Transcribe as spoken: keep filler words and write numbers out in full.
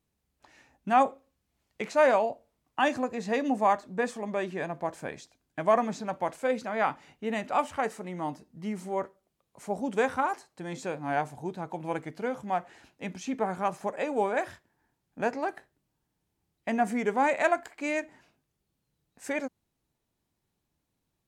Nou, ik zei al, eigenlijk is hemelvaart best wel een beetje een apart feest. En waarom is het een apart feest? Nou ja, je neemt afscheid van iemand die voor, voor goed weggaat. Tenminste, nou ja, voor goed, hij komt wel een keer terug. Maar in principe, hij gaat voor eeuwen weg. Letterlijk. En dan vieren wij elke keer veertig